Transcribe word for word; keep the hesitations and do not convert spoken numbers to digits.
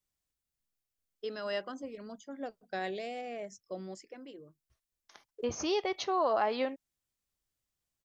Y me voy a conseguir muchos locales con música en vivo. Y sí, de hecho, hay un